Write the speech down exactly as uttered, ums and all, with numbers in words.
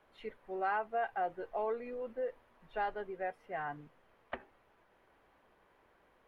circolava ad Hollywood già da diversi anni.